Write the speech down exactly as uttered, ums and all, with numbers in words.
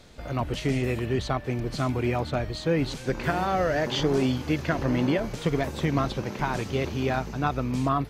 An opportunity to do something with somebody else overseas. The car actually did come from India. It took about two months for the car to get here, another month